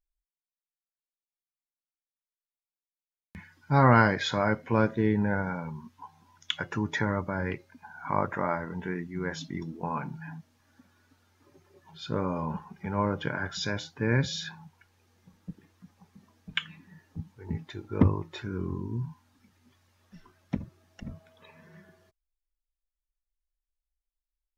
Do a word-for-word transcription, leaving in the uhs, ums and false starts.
Alright, so I plug in um, a two terabyte hard drive into the U S B one. So in order to access this, we need to go to